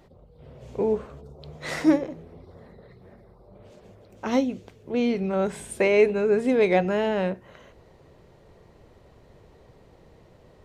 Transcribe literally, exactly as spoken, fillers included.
Uf. Ay, uy, no sé, no sé si me gana.